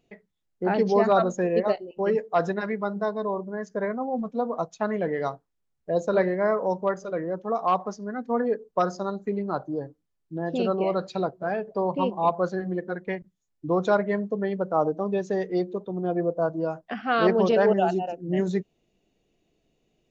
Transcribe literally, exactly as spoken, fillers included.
क्योंकि वो अच्छा, ज्यादा हम सही भी रहेगा। कर लेंगे। कोई अजनबी बंदा अगर ऑर्गेनाइज करेगा ना, वो मतलब अच्छा नहीं लगेगा। ऐसा लगेगा, ऑकवर्ड सा लगेगा थोड़ा। आपस में ना थोड़ी पर्सनल फीलिंग आती है, नेचुरल ठीक है। और अच्छा लगता है। तो हम ठीक है। आपस में मिलकर के दो चार गेम तो मैं ही बता देता हूँ। जैसे एक तो तुमने अभी बता दिया, हाँ, एक मुझे होता है वो वाला म्यूजिक रखना है। म्यूजिक